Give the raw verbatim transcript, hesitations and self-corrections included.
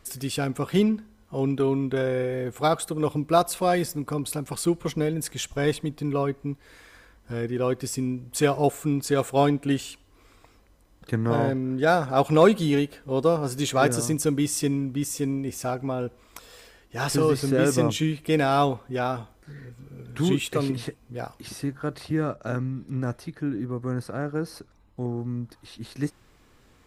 Du dich einfach hin und, und äh, fragst, ob noch ein Platz frei ist und kommst einfach super schnell ins Gespräch mit den Leuten. Äh, die Leute sind sehr offen, sehr freundlich. Genau. Ähm, ja, auch neugierig, oder? Also die Schweizer ja. sind so ein bisschen, bisschen, ich sag mal, ja, so, so ein selber. bisschen schüchtern, genau, ja. Du, schüchtern, ich, ich, ja. ich sehe gerade hier ähm, einen Artikel über Buenos Aires und ich, ich lese